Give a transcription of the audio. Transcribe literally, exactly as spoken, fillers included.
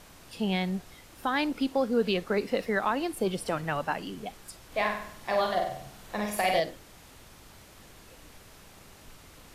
can find people who would be a great fit for your audience. They just don't know about you yet. Yeah, I love it. I'm excited.